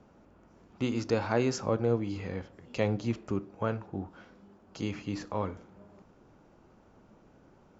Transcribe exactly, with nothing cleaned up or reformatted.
this is the highest honour we have can give to one who gave his all.